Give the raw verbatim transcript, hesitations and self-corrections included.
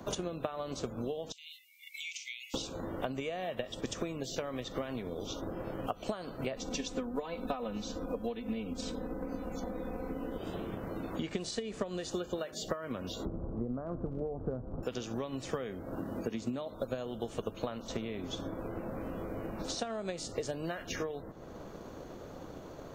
optimum balance of water, nutrients and the air that's between the Ceramis granules, a plant gets just the right balance of what it needs. You can see from this little experiment the amount of water that has run through that is not available for the plant to use. Ceramis is a natural